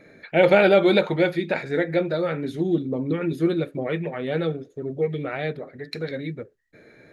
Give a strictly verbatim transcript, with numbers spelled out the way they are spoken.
ايوه فعلا. لا بيقول لك وبقى في تحذيرات جامده قوي عن النزول، ممنوع النزول الا في مواعيد معينه، وفي رجوع بميعاد وحاجات كده غريبه.